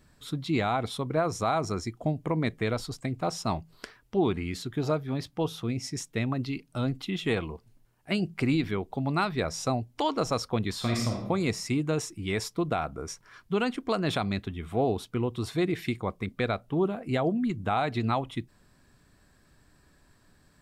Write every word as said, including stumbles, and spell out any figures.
de ar sobre as asas e comprometer a sustentação. Por isso que os aviões possuem sistema de antigelo. É incrível como na aviação todas as condições são conhecidas e estudadas. Durante o planejamento de voo, os pilotos verificam a temperatura e a umidade na altitude